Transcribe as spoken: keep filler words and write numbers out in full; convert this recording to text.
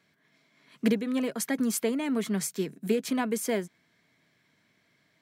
Kdyby měli ostatní stejné možnosti, většina by se